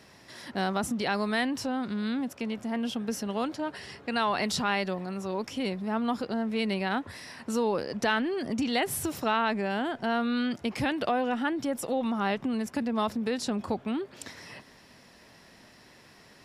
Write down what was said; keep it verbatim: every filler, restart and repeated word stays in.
Äh, was sind die Argumente? Hm, jetzt gehen die Hände schon ein bisschen runter. Genau, Entscheidungen. So, okay, wir haben noch äh, weniger. So, dann die letzte Frage. Ähm, ihr könnt eure Hand jetzt oben halten und jetzt könnt ihr mal auf den Bildschirm gucken.